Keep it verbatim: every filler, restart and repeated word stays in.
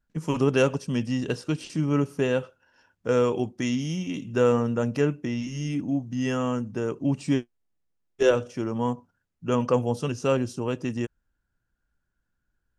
Il faudrait d'ailleurs que tu me dises, est-ce que tu veux le faire euh, au pays, dans, dans quel pays, ou bien de, où tu es actuellement. Donc, en fonction de ça, je saurais te dire.